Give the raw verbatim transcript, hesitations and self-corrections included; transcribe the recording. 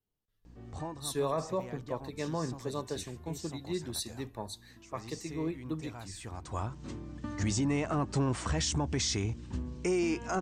Ce rapport comporte également une présentation consolidée de ces dépenses par catégorie d'objectifs. Sur un toit, cuisiner un thon fraîchement pêché et un